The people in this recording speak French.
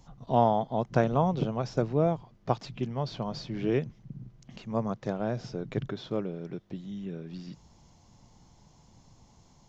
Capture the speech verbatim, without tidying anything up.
En, en Thaïlande, j'aimerais savoir particulièrement sur un sujet qui, moi, m'intéresse, euh, quel que soit le, le pays euh, visité.